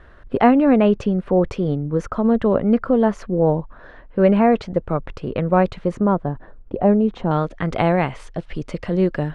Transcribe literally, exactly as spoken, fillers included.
The owner in eighteen fourteen was Commodore Nicholas Waugh, who inherited the property in right of his mother, the only child and heiress of Peter Kaluga.